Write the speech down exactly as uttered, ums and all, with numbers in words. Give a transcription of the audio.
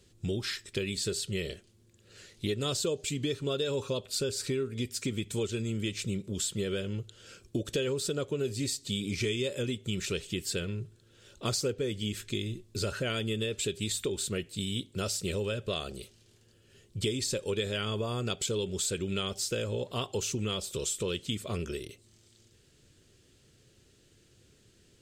Muž, který se směje. Jedná se o příběh mladého chlapce s chirurgicky vytvořeným věčným úsměvem, u kterého se nakonec zjistí, že je elitním šlechticem, a slepé dívky, zachráněné před jistou smrtí na sněhové pláni. Děj se odehrává na přelomu sedmnáctého a osmnáctého století v Anglii.